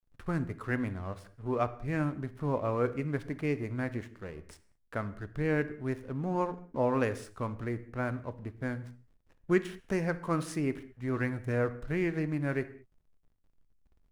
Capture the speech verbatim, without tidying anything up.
Twenty criminals who appear before our investigating magistrates come prepared with a more or less complete plan of defense, which they have conceived during their preliminary